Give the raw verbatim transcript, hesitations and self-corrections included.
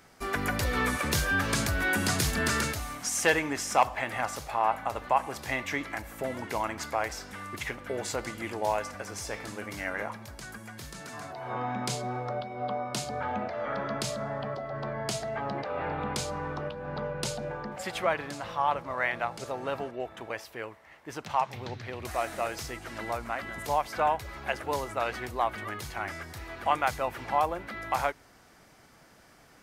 Setting this sub-penthouse apart are the butler's pantry and formal dining space, which can also be utilised as a second living area. Situated in the heart of Miranda with a level walk to Westfield, this apartment will appeal to both those seeking a low maintenance lifestyle as well as those who love to entertain. I'm Matt Bell from Highland. I hope